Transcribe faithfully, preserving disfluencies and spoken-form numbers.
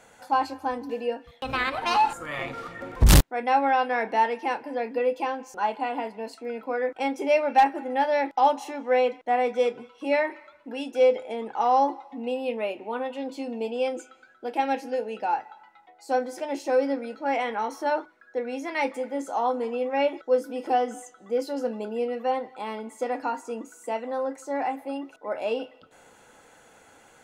Clash of Clans video. Anonymous? Right. Right now we're on our bad account because our good account's iPad has no screen recorder. And today we're back with another all troop raid that I did here. We did an all minion raid, one hundred two minions. Look how much loot we got. So I'm just going to show you the replay, and also the reason I did this all minion raid was because this was a minion event, and instead of costing seven elixir, I think, or eight,